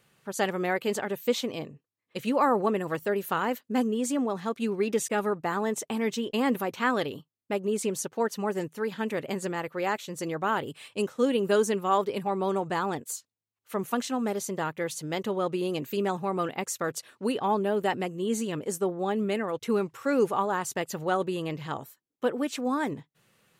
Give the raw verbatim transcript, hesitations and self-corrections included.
percent of Americans are deficient in. If you are a woman over thirty-five, magnesium will help you rediscover balance, energy, and vitality. Magnesium supports more than three hundred enzymatic reactions in your body, including those involved in hormonal balance. From functional medicine doctors to mental well-being and female hormone experts, we all know that magnesium is the one mineral to improve all aspects of well-being and health. But which one?